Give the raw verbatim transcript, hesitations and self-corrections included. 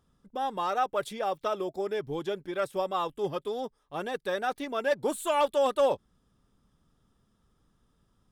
માં મારા પછી આવતા લોકોને ભોજન પીરસવામાં આવતું હતું અને તેનાથી મને ગુસ્સો આવતો હતો.